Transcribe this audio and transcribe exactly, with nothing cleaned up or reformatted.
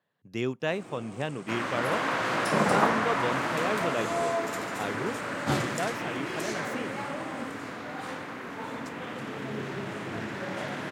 দেউতাই সন্ধিয়া নদীৰ পাৰত প্ৰকাণ্ড বনফায়াৰ জ্বলাই দিব আৰু আমি তাৰ চাৰিওফালে নাচিম।